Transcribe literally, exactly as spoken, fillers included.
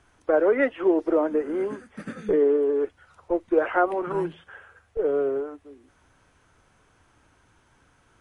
برای جبران این خب در همون روز